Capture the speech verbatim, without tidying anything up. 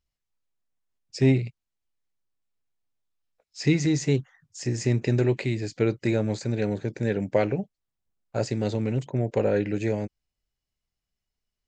Sí, sí, sí, sí, sí, sí entiendo lo que dices, pero digamos tendríamos que tener un palo, así más o menos como para irlo llevando.